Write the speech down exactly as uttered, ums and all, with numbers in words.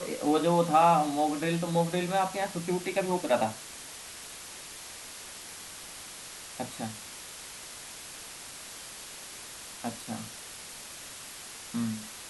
वो जो था मॉक ड्रिल, तो मॉक ड्रिल में आपके यहाँ छुट्टी वुट्टी का भी वो करा था? अच्छा अच्छा। हम्म